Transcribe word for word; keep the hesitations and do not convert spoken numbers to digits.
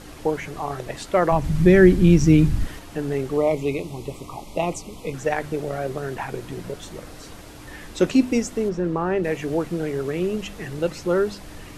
portion are. They start off very easy and then gradually get more difficult. That's exactly where I learned how to do lip slurs. So keep these things in mind as you're working on your range and lip slurs.